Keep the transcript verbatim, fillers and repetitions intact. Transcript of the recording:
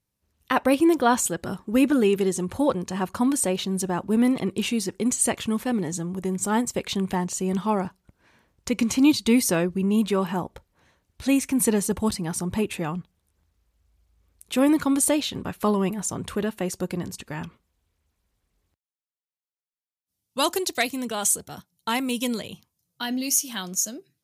At Breaking the Glass Slipper, we believe it is important to have conversations about women and issues of intersectional feminism within science fiction, fantasy and horror. To continue to do so, we need your help. Please consider supporting us on Patreon. Join the conversation by following us on Twitter, Facebook and Instagram. Welcome to Breaking the Glass Slipper. I'm Megan Lee. I'm Lucy Hounsome.